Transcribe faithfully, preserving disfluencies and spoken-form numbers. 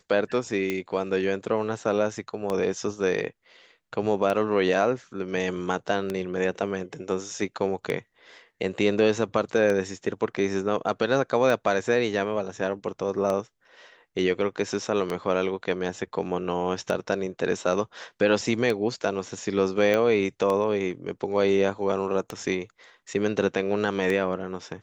expertos y cuando yo entro a una sala así como de esos de como Battle Royale, me matan inmediatamente. Entonces sí como que entiendo esa parte de desistir porque dices, no, apenas acabo de aparecer y ya me balacearon por todos lados. Y yo creo que eso es a lo mejor algo que me hace como no estar tan interesado, pero sí me gusta, no sé si los veo y todo y me pongo ahí a jugar un rato, sí, sí me entretengo una media hora, no sé.